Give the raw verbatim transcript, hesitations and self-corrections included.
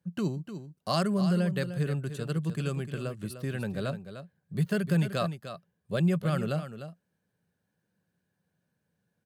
చుట్టూ ఆరు వందల డెబ్బై రెండు చదరపు కిలోమీటర్ల విస్తీర్ణం గల భితర్కనికా వన్యప్రాణుల